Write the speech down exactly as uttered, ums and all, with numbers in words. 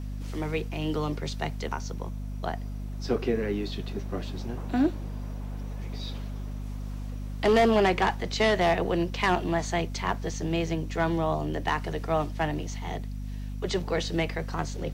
from every angle and perspective possible. What? It's okay that I used your toothbrush, isn't it? Mm-hmm. Thanks. And then when I got the chair there, it wouldn't count unless I tapped this amazing drum roll in the back of the girl in front of me's head, which of course would make her constantly